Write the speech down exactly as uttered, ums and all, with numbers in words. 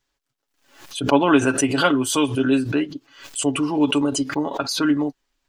Cependant les intégrales au sens de Lebesgue sont toujours automatiquement absolument.